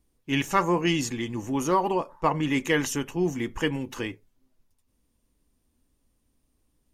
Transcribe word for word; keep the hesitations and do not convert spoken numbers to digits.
Il favorise les nouveaux ordres, parmi lesquels se trouvent les prémontrés.